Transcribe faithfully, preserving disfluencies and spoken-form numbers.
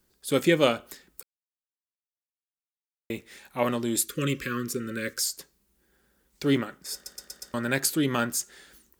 So if you have a, I want to lose twenty pounds in the next three months. In the next three months,